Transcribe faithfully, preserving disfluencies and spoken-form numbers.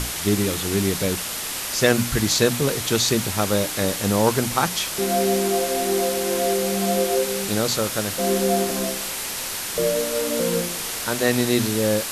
videos are really about. Sounded pretty simple. It just seemed to have a, a an organ patch, you know, so kind of, and then you needed a